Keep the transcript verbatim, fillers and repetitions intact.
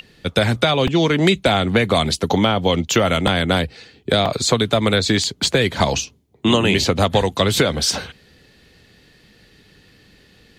että eihän täällä on juuri mitään vegaanista, kun mä voin syödä näin ja näin. Ja se oli tämmöinen siis steakhouse, no niin. missä tämä porukka oli syömässä.